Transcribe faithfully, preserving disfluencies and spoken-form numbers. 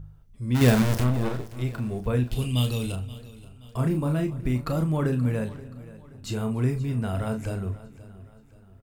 मी ॲमेझॉनवर एक mobile phone मागवला आणि मला एक बेकार मॉडेल मिळाली, ज्यामुळे मी नाराज झालो.